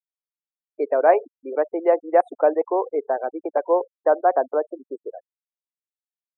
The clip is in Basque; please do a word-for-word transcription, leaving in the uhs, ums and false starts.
Eta orain, migratzaileak dira sukaldeko eta garbiketako txandak antolatzen dituztenak.